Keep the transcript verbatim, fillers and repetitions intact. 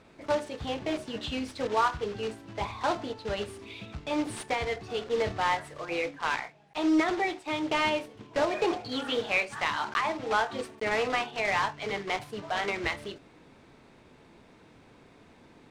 close to campus, you choose to walk and do the healthy choice instead of taking the bus or your car. And number ten, guys, go with an easy hairstyle. I love just throwing my hair up in a messy bun or messy